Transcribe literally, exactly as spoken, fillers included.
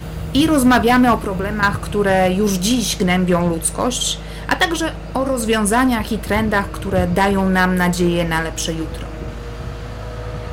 i rozmawiamy o problemach, które już dziś gnębią ludzkość, a także o rozwiązaniach i trendach, które dają nam nadzieję na lepsze jutro.